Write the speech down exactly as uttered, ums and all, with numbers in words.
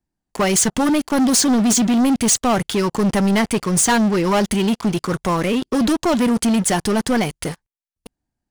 Acqua e sapone quando sono visibilmente sporche o contaminate con sangue o altri liquidi corporei o dopo aver utilizzato la toilette.